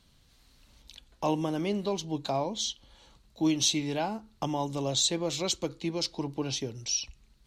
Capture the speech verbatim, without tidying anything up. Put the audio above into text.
El manament dels vocals coincidirà amb el de les seves respectives corporacions.